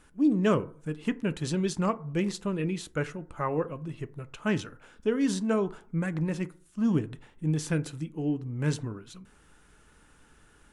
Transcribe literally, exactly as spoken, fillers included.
We know that hypnotism is not based on any special power of the hypnotizer. There is no magnetic fluid in the sense of the old mesmerism.